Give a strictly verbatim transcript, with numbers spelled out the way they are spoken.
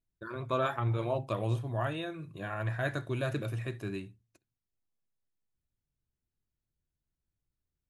يعني انت رايح عند موقع وظيفة معين، يعني حياتك كلها تبقى في الحتة دي.